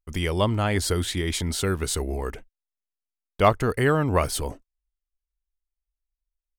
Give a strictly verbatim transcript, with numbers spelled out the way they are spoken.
of the Alumni Association Service Award. Doctor Aaron Russell.